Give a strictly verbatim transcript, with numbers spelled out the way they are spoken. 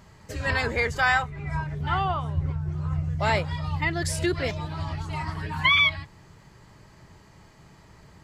See my new hairstyle? No. Why? Kind of looks stupid.